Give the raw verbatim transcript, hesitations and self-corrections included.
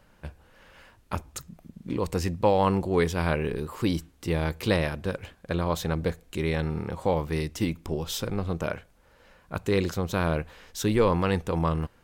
att låta sitt barn gå i så här skitiga kläder eller ha sina böcker i en sjavig tygpåse eller något sånt där. Att det är liksom så här, så gör man inte om man